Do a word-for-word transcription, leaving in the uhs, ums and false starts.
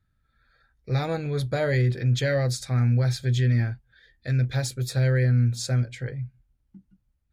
Lamon was buried in Gerrardstown, West Virginia, in the Presbyterian Cemetery.